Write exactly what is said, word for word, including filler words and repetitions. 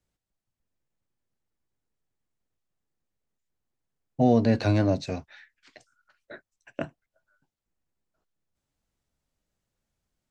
어, 네, 당연하죠.